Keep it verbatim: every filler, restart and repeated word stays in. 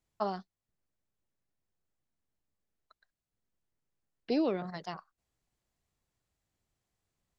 呃，比我人还大。